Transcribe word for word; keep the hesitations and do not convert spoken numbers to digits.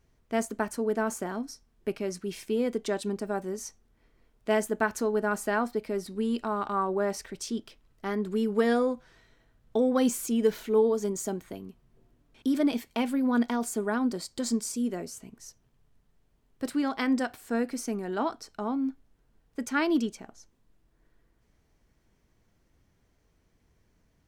There's the battle with ourselves, because we fear the judgment of others. There's the battle with ourselves because we are our worst critique, and we will always see the flaws in something, even if everyone else around us doesn't see those things. But we'll end up focusing a lot on the tiny details.